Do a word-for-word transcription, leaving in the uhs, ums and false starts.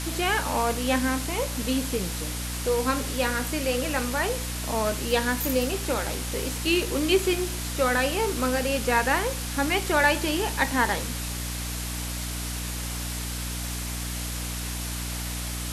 Inch है और यहाँ पे बीस इंच है, तो हम यहाँ से लेंगे लंबाई और यहाँ से लेंगे चौड़ाई। तो इसकी उन्नीस इंच चौड़ाई है मगर ये ज़्यादा है, हमें चौड़ाई चाहिए अठारह इंच।